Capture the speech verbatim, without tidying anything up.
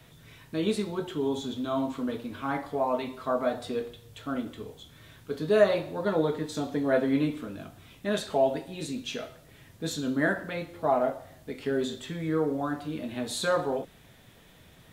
Now, Easy Wood Tools is known for making high-quality carbide-tipped turning tools. But today, we're going to look at something rather unique from them, and it's called the Easy Chuck. This is an American-made product that carries a two-year warranty and has several